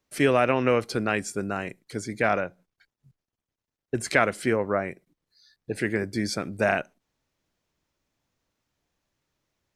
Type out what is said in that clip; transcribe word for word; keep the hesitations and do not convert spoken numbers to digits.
feel I don't know if tonight's the night, because you gotta, it's gotta feel right if you're gonna do something that